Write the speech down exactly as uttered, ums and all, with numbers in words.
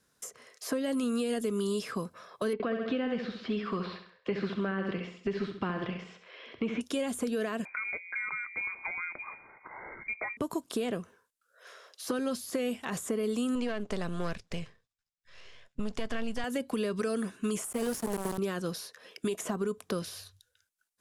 Soy la niñera de mi hijo, o de cualquiera de sus hijos, de sus madres, de sus padres. Ni siquiera sé llorar. Poco quiero. Solo sé hacer el indio ante la muerte. Mi teatralidad de culebrón, mis celos endemoniados, mis exabruptos.